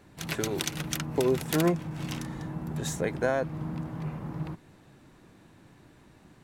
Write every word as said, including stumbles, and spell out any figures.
to pull it through, just like that.